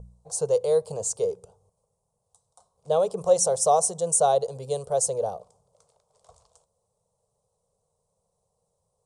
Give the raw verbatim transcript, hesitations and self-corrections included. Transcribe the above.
so the air can escape. Now we can place our sausage inside and begin pressing it out.